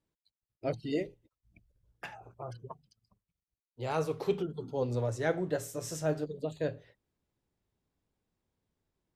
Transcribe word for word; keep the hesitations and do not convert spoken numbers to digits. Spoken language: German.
Okay. Ja, so Kuttelsuppe und sowas. Ja, gut, das, das ist halt so eine Sache.